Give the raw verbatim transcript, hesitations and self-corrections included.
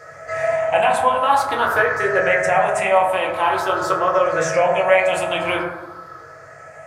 And that's what that's can affect the mentality of uh, Kaiser and some other of the stronger riders in the group.